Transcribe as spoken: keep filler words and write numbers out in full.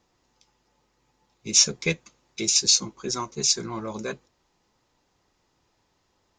Les sockets et se sont présentés selon leur date.